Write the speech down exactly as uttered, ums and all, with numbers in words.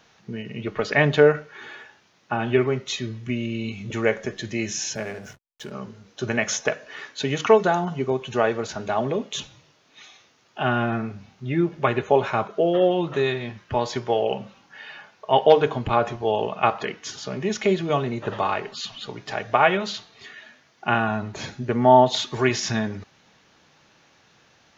You press enter, and you're going to be directed to this uh, to, um, to the next step. So you scroll down, you go to drivers and downloads, and you by default have all the possible, all the compatible updates. So in this case, we only need the BIOS. So we type BIOS, and the most recent